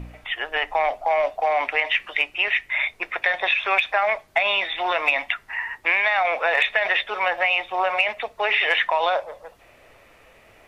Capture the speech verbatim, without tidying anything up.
com, com, com doentes positivos e, portanto, as pessoas estão em isolamento. Não, estando as turmas em isolamento, pois a escola